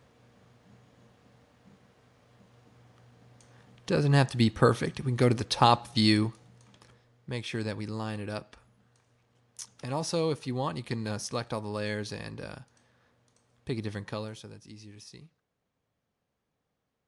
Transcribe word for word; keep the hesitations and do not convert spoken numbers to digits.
Doesn't have to be perfect. We can go to the top view, make sure that we line it up. And also, if you want, you can uh, select all the layers and uh, pick a different color so that's easier to see.